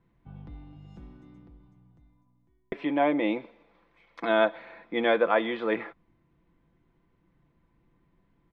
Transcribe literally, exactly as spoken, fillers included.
If you know me, uh, you know that I usually